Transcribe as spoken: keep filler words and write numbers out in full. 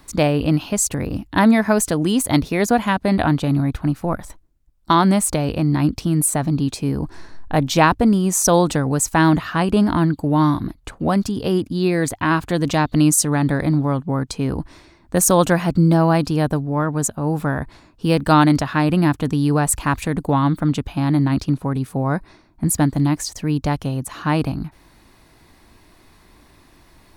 Day in history. I'm your host, Elise, and here's what happened on January twenty-fourth. On this day in nineteen seventy-two, a Japanese soldier was found hiding on Guam twenty-eight years after the Japanese surrender in World War Two. The soldier had no idea the war was over. He had gone into hiding after the U S captured Guam from Japan in nineteen forty-four and spent the next three decades hiding.